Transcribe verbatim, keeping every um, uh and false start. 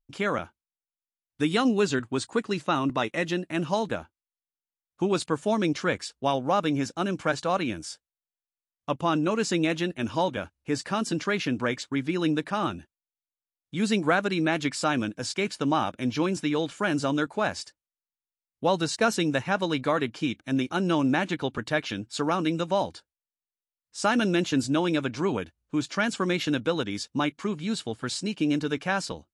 Kira. The young wizard was quickly found by Ejin and Hulda, who was performing tricks while robbing his unimpressed audience. Upon noticing Ejin and Hulda, his concentration breaks, revealing the con. Using gravity magic, Simon escapes the mob and joins the old friends on their quest. While discussing the heavily guarded keep and the unknown magical protection surrounding the vault, Simon mentions knowing of a druid, whose transformation abilities might prove useful for sneaking into the castle.